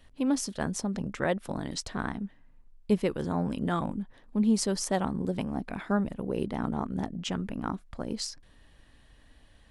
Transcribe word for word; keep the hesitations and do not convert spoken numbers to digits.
He must have done something dreadful in his time, if it was only known, when he's so set on living like a hermit away down on that jumping-off place.